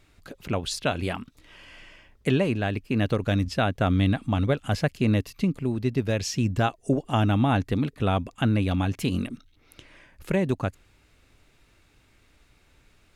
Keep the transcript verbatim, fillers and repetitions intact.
fl-Awstralja. Il-lejla li kienet organizzata minn Manuel Qasa kienet tinkludi diversi Daq u Għana Malti mill-klabb Għannejja Maltin. F'Reduka